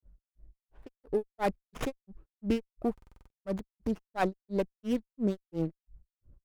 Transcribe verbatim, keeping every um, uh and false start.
ਫਿਰ ਉਹ ਰਾਜੇਸ਼ ਨੂੰ ਬੇਵਕੂਫ ਮਜ਼ਬੂਤੀ ਵਾਲੀ ਲਕੀਰ ਦੇ ਦੇਣ।